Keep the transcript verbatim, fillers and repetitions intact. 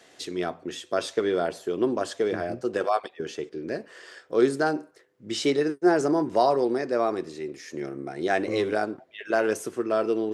yapmış. Başka bir versiyonun başka bir Hı hı. hayatta devam ediyor şeklinde. O yüzden bir şeylerin her zaman var olmaya devam edeceğini düşünüyorum ben. Yani Doğru. evren birler ve sıfırlardan